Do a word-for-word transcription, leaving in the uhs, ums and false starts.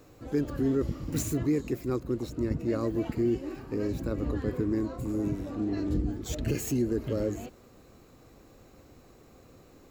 Bento Coimbra perceber que afinal de contas tinha aqui algo que eh, estava completamente eh, esquecida quase.